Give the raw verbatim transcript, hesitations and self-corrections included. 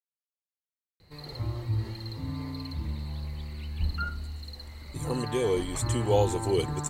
The armadillo used two walls of wood with